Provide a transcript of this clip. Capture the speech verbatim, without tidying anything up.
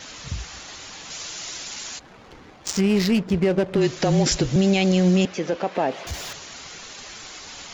Свяжи тебя готовят к тому, чтобы меня не уметь закопать.